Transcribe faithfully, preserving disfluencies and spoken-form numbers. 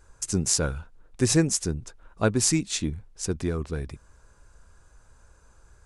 instant, sir. This instant, I beseech you, said the old lady.